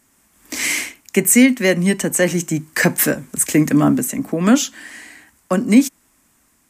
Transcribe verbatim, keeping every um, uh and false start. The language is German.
Gezählt werden hier tatsächlich die Köpfe. Das klingt immer ein bisschen komisch. Und nicht